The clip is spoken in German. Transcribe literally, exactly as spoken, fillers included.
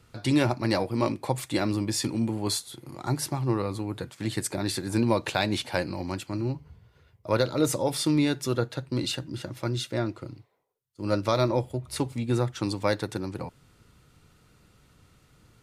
Dinge hat man ja auch immer im Kopf, die einem so ein bisschen unbewusst Angst machen oder so. Das will ich jetzt gar nicht. Das sind immer Kleinigkeiten auch manchmal nur. Aber das alles aufsummiert, so, das hat mir, ich habe mich einfach nicht wehren können. So, und dann war dann auch ruckzuck, wie gesagt, schon so weit, dass er dann wieder auf.